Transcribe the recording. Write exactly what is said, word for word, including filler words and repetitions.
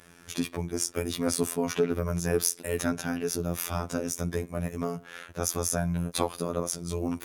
Stichpunkt ist, wenn ich mir das so vorstelle, wenn man selbst Elternteil ist oder Vater ist, dann denkt man ja immer, das, was seine Tochter oder was sein Sohn